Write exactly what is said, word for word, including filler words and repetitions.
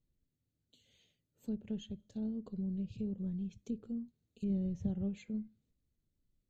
Fue proyectado como un eje urbanístico y de desarrollo